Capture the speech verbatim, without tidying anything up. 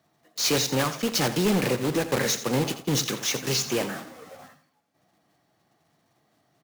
si els neòfits havien rebut la corresponent instrucció cristiana.